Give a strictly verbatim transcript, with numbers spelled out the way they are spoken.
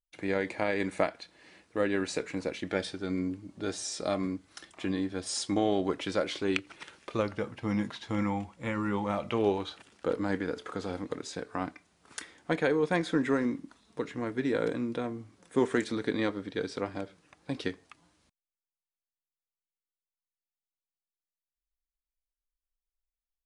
be okay. In fact, the radio reception is actually better than this um, Geneva Small, which is actually plugged up to an external aerial outdoors, but maybe that's because I haven't got it set right. Okay, well, thanks for enjoying watching my video, and um, feel free to look at any other videos that I have. Thank you.